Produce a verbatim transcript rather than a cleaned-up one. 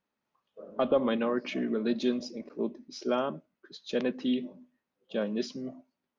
Other minority religions include Islam, Christianity, Jainism.